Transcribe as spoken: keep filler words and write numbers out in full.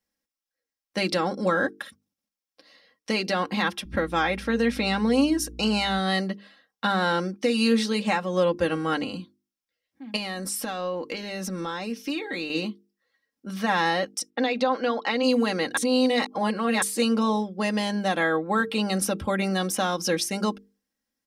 They don't work. They don't have to provide for their families, and um, they usually have a little bit of money. Hmm. And so it is my theory that, and I don't know any women, I've seen it, single women that are working and supporting themselves or single,